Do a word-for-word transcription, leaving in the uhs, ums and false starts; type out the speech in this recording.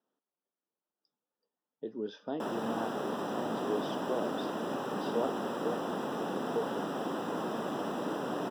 It was faintly marked with transverse stripes and slightly flattened at the bottom.